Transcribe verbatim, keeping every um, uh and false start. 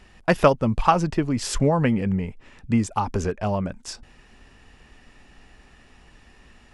I felt them positively swarming in me, these opposite elements.